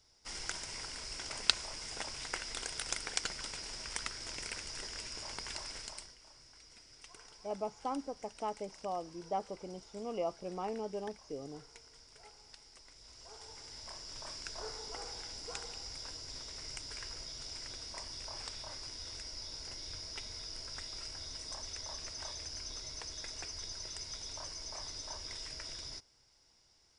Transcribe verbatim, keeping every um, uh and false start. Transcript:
È abbastanza attaccata ai soldi, dato che nessuno le offre mai una donazione.